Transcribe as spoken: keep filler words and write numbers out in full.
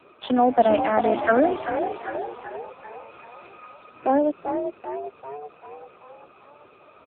that I added earth, garlic,